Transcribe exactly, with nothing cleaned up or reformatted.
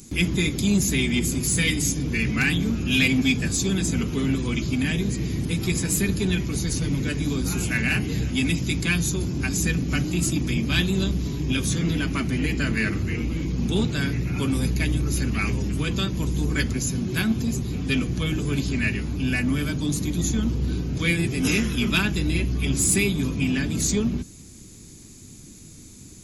Este quince y dieciséis de mayo, la invitación hacia los pueblos originarios es que se acerquen al proceso democrático de Sufragar y en este caso hacer partícipe y válida la opción de la papeleta verde. Vota por los escaños reservados, vota por tus representantes de los pueblos originarios. La nueva Constitución puede tener y va a tener el sello y la visión